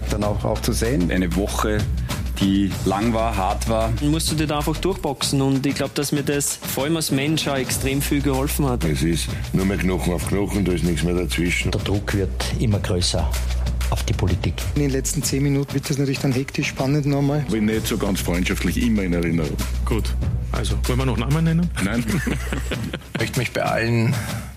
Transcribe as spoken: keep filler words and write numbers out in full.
Dann auch, auch zu sehen. Eine Woche, die lang war, hart war. Dann musst du dir da einfach durchboxen und ich glaube, dass mir das vor allem als Mensch auch extrem viel geholfen hat. Es ist nur mehr Knochen auf Knochen, da ist nichts mehr dazwischen. Der Druck wird immer größer auf die Politik. In den letzten zehn Minuten wird das natürlich dann hektisch spannend nochmal. Wenn nicht so ganz freundschaftlich, immer in Erinnerung. Gut, also wollen wir noch Namen nennen? Nein. Ich möchte mich bei allen